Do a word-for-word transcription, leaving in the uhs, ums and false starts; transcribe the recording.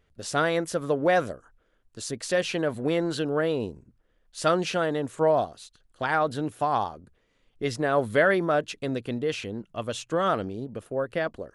the science of the weather, the succession of winds and rain, sunshine and frost, clouds and fog, is now very much in the condition of astronomy before Kepler.